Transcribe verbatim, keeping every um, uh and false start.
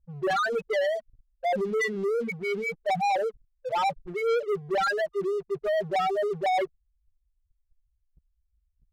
ज्ञान के पहले नीलगिरी शहर राष्ट्रीय उद्यानक रूप से जानल जाइत